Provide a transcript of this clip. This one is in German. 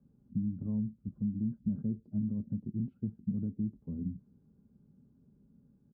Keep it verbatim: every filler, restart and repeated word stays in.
In den Traum für von links nach rechts angeordnete Inschriften oder Bildfolgen.